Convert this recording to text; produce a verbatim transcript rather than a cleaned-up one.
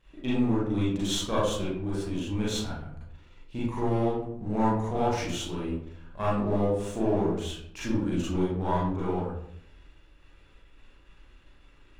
inwardly disgusted with his mishap, he crawled more cautiously on all fours to his wigwam door.